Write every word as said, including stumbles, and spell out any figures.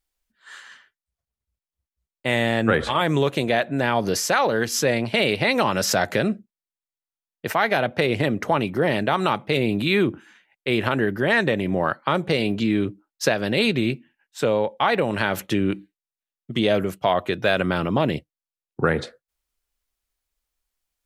And right. I'm looking at now the seller saying, hey, hang on a second. If I got to pay him twenty grand, I'm not paying you eight hundred grand anymore. I'm paying you seven eighty. So I don't have to be out of pocket that amount of money. Right.